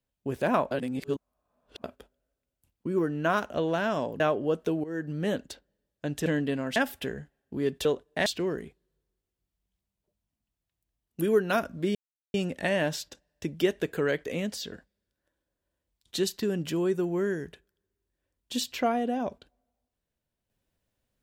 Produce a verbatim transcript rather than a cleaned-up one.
without letting it up. We were not allowed out what the word meant until it turned in our after we had told a story. We were not being asked to get the correct answer, just to enjoy the word. Just try it out.